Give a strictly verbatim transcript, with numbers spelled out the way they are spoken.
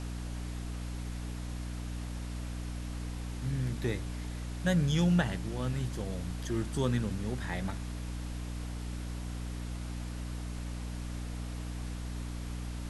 嗯，对。那你有买过那种就是做那种牛排吗？